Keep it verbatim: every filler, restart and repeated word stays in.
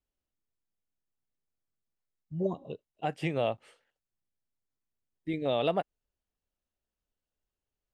ม่วงเอออ่ะจริงเหรอจริงเหรอแล้วมัน